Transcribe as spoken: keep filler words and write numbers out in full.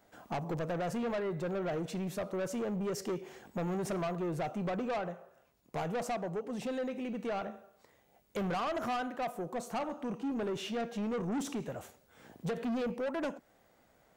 आपको पता है वैसे ही हमारे जनरल राहिल शरीफ साहब तो वैसे ही एमबीएस के मोहम्मद सलमान के जाती बॉडीगार्ड है। बाजवा साहब अब वो पोजीशन लेने के लिए भी तैयार है। इमरान खान का फोकस था वो तुर्की, मलेशिया, चीन और रूस की तरफ, जबकि ये इंपोर्टेड